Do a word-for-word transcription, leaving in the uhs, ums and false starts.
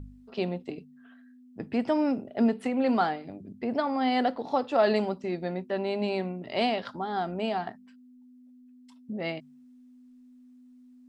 איתי. ופתאום הם מציעים לי מים, ופתאום לקוחות שואלים אותי ומתעניינים, איך, מה, מי את? ו...